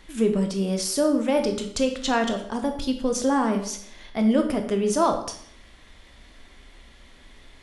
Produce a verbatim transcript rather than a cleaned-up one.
Everybody is so ready to take charge of other people's lives, and look at the result.